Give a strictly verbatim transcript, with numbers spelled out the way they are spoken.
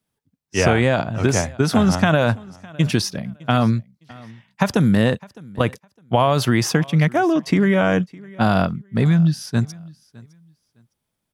Yeah. So yeah, okay. this this uh-huh. one's kind of interesting. Um, have to admit, like while I was researching, I got a little teary-eyed. Um, maybe I'm just sensitive.